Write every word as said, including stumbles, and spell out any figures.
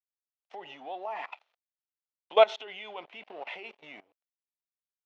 for you will laugh. Blessed are you when people hate you